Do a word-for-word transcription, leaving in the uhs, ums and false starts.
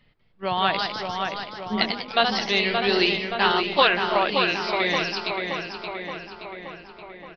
Right, right, right. right. And it must have been a really um, quite a frightening experience.